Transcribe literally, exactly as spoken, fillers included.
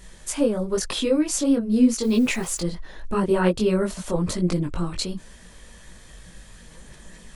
Hale was curiously amused and interested by the idea of the Thornton dinner party.